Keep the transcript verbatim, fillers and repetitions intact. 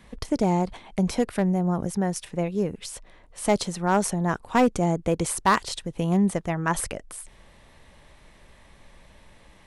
to the dead, and took from them what was most for their use. Such as were also not quite dead they dispatched with the ends of their muskets.